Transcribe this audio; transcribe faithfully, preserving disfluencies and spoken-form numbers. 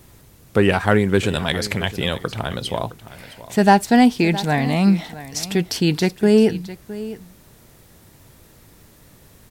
But yeah, how do you envision them, I guess, connecting over time as well? So that's been a huge learning. Strategically,